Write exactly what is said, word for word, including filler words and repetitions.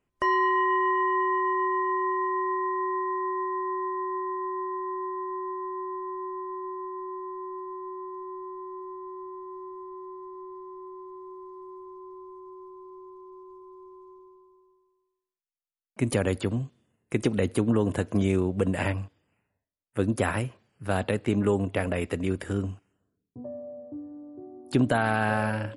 Kính chào đại chúng, kính chúc đại chúng luôn thật nhiều bình an, vững chãi và trái tim luôn tràn đầy tình yêu thương. Chúng ta